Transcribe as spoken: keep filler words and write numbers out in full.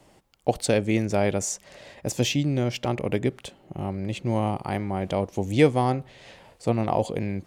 auch zu erwähnen sei, dass es verschiedene Standorte gibt, ähm, nicht nur einmal dort, wo wir waren, sondern auch in